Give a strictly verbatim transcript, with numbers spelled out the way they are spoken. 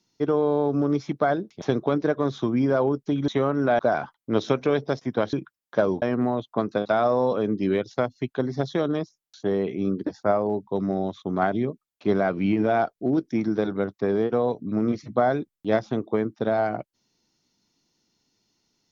municipal se encuentra con su vida útil la Nosotros esta situación caduca. Hemos contratado en diversas fiscalizaciones, se ingresado como sumario que la vida útil del vertedero municipal ya se encuentra